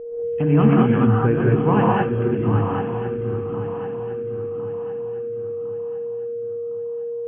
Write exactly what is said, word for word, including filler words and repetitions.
And the unconfirmed vote goes right to the side.